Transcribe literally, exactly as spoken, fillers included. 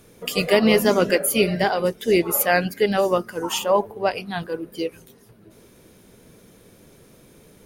Bakiga neza bagatsinda, abatuye bisanzwe nabo bakarushaho kuba intangarugero.